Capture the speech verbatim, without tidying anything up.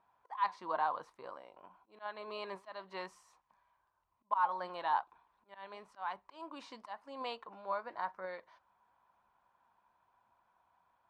That's actually what I was feeling. You know what I mean? Instead of just bottling it up. You know what I mean? So I think we should definitely make more of an effort